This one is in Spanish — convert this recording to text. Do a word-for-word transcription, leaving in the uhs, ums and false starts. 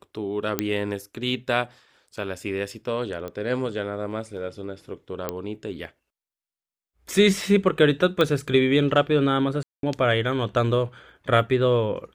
estructura bien escrita, o sea, las ideas y todo, ya lo tenemos, ya nada más le das una estructura bonita y ya. Sí, sí, sí, porque ahorita pues escribí bien rápido, nada más así como para ir anotando rápido